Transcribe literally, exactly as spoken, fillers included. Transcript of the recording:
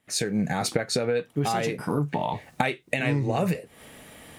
certain aspects of it. It was such I, a curveball. I and mm. I love it.